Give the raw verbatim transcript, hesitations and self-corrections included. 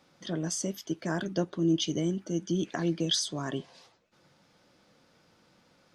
Entra la safety car dopo un incidente di Alguersuari.